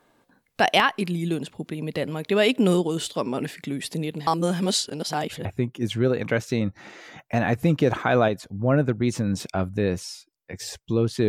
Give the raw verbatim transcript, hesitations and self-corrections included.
Der er et ligelønsproblem i Danmark. Det var ikke noget rødstrømmerne fik løst i nitten halvtreds. I think is really interesting, and I think it highlights one of the reasons of this explosive